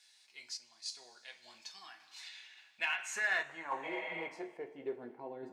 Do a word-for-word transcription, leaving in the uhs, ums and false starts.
inks in my store at one time. That said, you know, we'll mix it fifty different colors.